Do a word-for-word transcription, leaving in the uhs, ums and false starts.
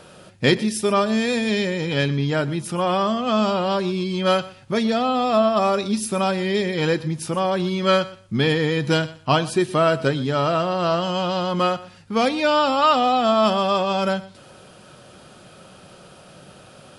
את ישראל מיד מצרים, וירא ישראל את מצרים מת על שפת הים, וירא